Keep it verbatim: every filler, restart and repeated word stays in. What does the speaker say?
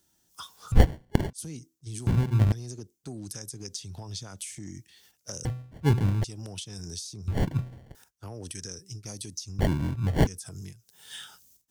所以你如果拿捏这个度，在这个情况下去呃一些陌生人的信任，然后我觉得应该就经历一些层面。